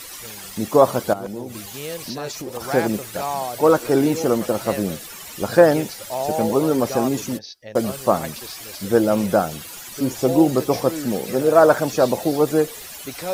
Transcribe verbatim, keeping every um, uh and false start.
מכוח התענוג, משהו אחר נפתח. כל הכלים שלו מתרחבים. לכן, כשאתם רואים למשל מישהו תגפן ולמדן, שהוא סגור בתוך עצמו, ונראה לכם שהבחור הזה